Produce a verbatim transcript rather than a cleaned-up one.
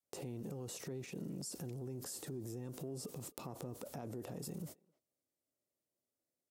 contain illustrations and links to examples of pop-up advertising.